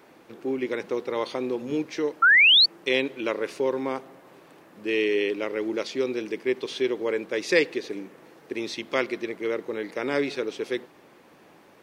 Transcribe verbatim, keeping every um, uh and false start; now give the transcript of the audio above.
Pública han estado trabajando mucho en la reforma de la regulación del decreto cero cuarenta y seis, que es el principal que tiene que ver con el cannabis a los efectos